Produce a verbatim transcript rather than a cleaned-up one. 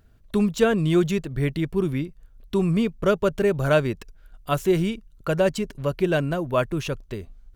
तुमच्या नियोजित भेटीपूर्वी तुम्ही प्रपत्रे भरावीत असेही कदाचित वकिलांना वाटू शकते.